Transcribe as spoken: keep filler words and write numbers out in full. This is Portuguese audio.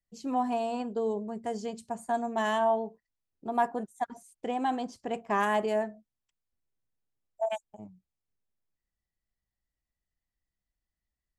gente morrendo, muita gente passando mal, numa condição extremamente precária.